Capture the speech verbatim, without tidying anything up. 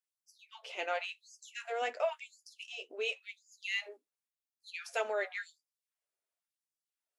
People cannot even see that. They're like, "Oh, they just eat wheat, wheat, skin, you know, somewhere in your"